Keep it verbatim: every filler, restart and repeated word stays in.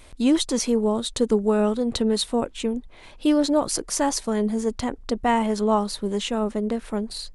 Used as he was to the world and to misfortune, he was not successful in his attempt to bear his loss with a show of indifference.